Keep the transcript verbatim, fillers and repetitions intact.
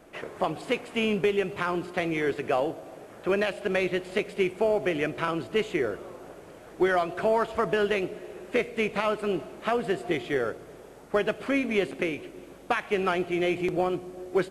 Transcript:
from sixteen billion pounds ten years ago to an estimated sixty-four billion pounds this year. We're on course for building fifty thousand houses this year, where the previous peak back in nineteen eighty-one